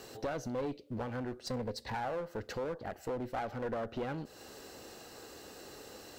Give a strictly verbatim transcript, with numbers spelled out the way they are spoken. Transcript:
It does make one hundred percent of its power for torque at forty-five hundred R P M.